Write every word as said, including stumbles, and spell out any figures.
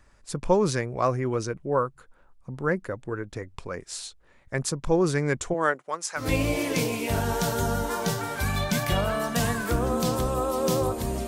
Supposing, while he was at work, a breakup were to take place, and supposing the torrent once having...